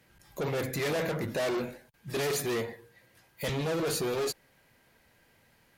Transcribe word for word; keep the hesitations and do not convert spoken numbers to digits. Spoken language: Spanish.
Convertiría la capital, Dresde, en una de las ciudades